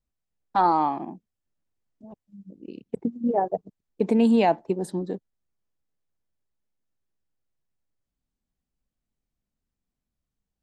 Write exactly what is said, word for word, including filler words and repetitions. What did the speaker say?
हाँ। कितनी ही याद है, कितनी ही याद थी बस मुझे।